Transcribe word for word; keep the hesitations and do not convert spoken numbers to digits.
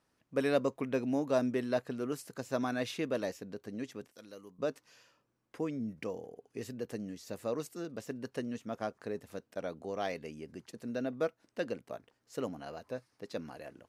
በሌላ በኩል ደግሞ ጋምቤላ ክልል ውስጥ ከሰማንያ ሺህ በላይ ስደተኞች በተጠለሉበት ፑንዶ የስደተኞች ሰፈር ውስጥ በስደተኞች መካከል የተፈጠረ ጎራ የለየ ግጭት እንደነበር ተገልጧል። ሰለሞን አባተ ተጨማሪ አለው።